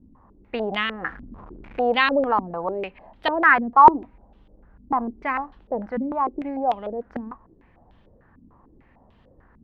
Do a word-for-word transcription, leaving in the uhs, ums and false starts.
ปีหน้าปีหน้ามึงลองเลยเว้ยเจ้านายจะต้องแปมจ้าแปมจะได้ย้ายไปนิวยอร์กแล้วนะจ๊ะ